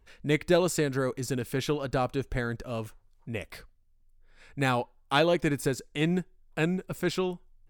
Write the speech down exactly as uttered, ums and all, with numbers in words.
Nick D'Alessandro is an official adoptive parent of Nick. Now, I like that it says in an official